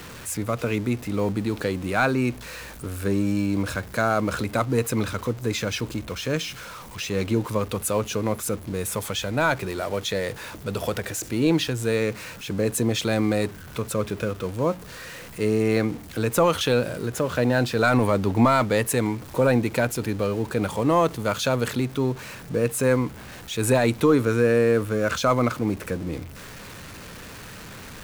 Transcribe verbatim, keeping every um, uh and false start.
סביבת הריבית היא לא בדיוק האידיאלית, והיא מחכה, מחליטה בעצם לחכות כדי שהשוק יתאושש, או שיגיעו כבר תוצאות שונות קצת בסוף השנה, כדי להראות שבדוחות הכספיים שזה, שבעצם יש להם תוצאות יותר טובות. לצורך, של, לצורך העניין שלנו והדוגמה, בעצם כל האינדיקציות התבררו כנכונות, ועכשיו החליטו בעצם שזה העיתוי, וזה, ועכשיו אנחנו מתקדמים.